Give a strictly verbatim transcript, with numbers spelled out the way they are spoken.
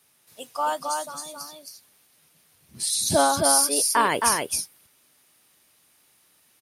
e condições sociais